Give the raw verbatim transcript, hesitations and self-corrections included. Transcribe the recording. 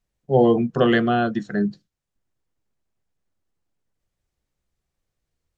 o un problema diferente.